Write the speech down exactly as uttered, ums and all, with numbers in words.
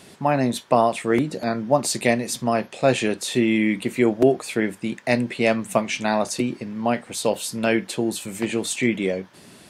My name's Bart Reed, and once again it's my pleasure to give you a walkthrough of the N P M functionality in Microsoft's Node Tools for Visual Studio.